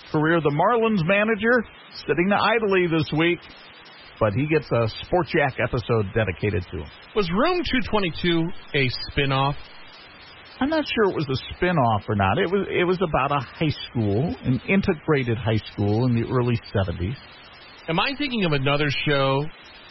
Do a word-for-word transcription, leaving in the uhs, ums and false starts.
career. The Marlins manager sitting idly this week, but he gets a Sports Yak episode dedicated to him. Was Room two twenty-two a spinoff? I'm not sure it was a spinoff or not. It was it was about a high school, an integrated high school in the early seventies. Am I thinking of another show